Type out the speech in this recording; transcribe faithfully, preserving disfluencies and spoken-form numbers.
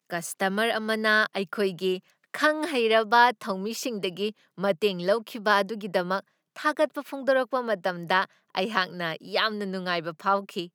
Customer ꯑꯃꯅ ꯑꯩꯈꯣꯏꯒꯤ ꯈꯪ ꯍꯩꯔꯕ ꯊꯧꯃꯤꯁꯤꯡꯗꯒꯤ ꯃꯇꯦꯡ ꯂꯧꯈꯤꯕ ꯑꯗꯨꯒꯤꯗꯃꯛ ꯊꯥꯒꯠꯄ ꯐꯣꯡꯗꯣꯔꯛꯄ ꯃꯇꯝꯗ ꯑꯩꯍꯥꯛꯅ ꯌꯥꯝꯅ ꯅꯨꯡꯉꯥꯏꯕ ꯐꯥꯎꯈꯤ ꯫